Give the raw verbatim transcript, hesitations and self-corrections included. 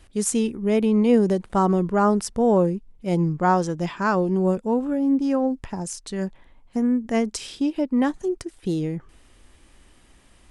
You see, Reddy knew that Farmer Brown's boy and Browser the Hound were over in the Old Pasture, and that he had nothing to fear.